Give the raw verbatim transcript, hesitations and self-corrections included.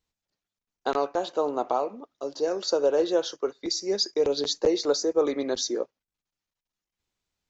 En el cas del napalm, el gel s'adhereix a les superfícies i resisteix la seva eliminació.